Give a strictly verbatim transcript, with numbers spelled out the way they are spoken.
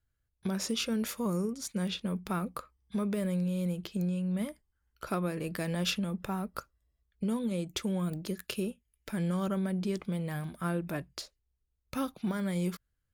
Marceshon Falls National Park ma bene ngene ki nying me Kabalega National Park nonge i tung agiki pa nota madit me nam Albert. Park man aye